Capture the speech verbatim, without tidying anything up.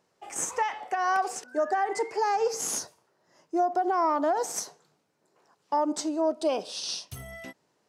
Next step, girls, you're going to place your bananas onto your dish.